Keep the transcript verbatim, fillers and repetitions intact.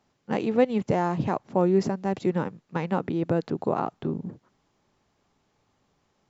like even if there are help for you sometimes you not might not be able to go out to